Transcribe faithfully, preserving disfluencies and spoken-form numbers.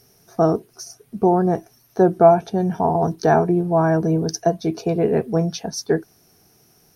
Ffoulkes, born at Theberton Hall, Doughty-Wylie was educated at Winchester.